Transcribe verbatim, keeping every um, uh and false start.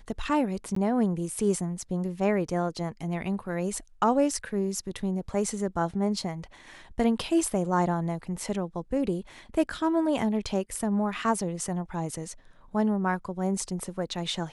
The pirates, knowing these seasons, being very diligent in their inquiries, always cruised between the places above mentioned, but in case they light on no considerable booty, they commonly undertake some more hazardous enterprises, one remarkable instance of which I shall